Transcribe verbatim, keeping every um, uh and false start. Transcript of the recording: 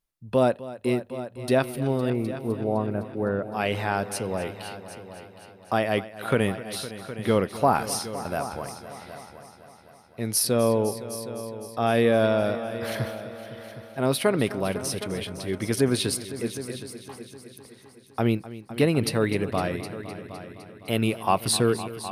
But it definitely was long enough where I had to, like I I couldn't go to class at that point. And so, I, uh and I was trying to make light of the situation too, because it was just it's it's I mean, getting interrogated by any officer